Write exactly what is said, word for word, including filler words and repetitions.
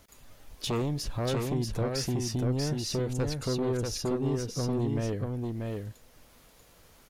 James Harvey Doxey Senior served as Collier City's only mayor.